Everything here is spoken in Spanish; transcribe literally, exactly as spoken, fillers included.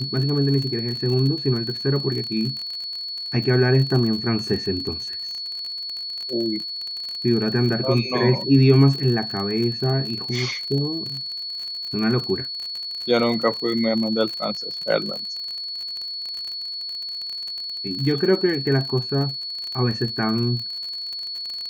básicamente ni siquiera es el segundo, sino el tercero, porque aquí hay que hablar es también francés, entonces. Uy. Figúrate andar con no, tres no. idiomas en la cabeza y justo... Una locura. Yo nunca fui muy amante del francés, realmente. Yo creo que, que las cosas a veces están